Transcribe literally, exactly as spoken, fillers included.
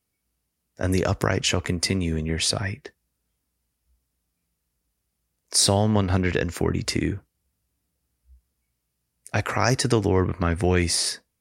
and the upright shall continue in your sight. Psalm one forty-two. I cry to the Lord with my voice